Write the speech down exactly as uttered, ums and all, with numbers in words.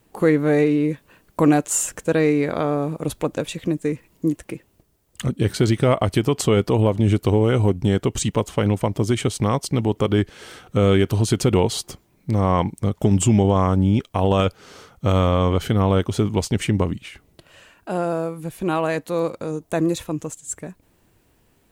rukojivý konec, který uh, rozplete všechny ty nitky. Jak se říká, ať je to, co je to, hlavně, že toho je hodně. Je to případ Final Fantasy šestnáct, nebo tady uh, je toho sice dost na konzumování, ale uh, ve finále jako se vlastně vším bavíš? Uh, ve finále je to uh, téměř fantastické.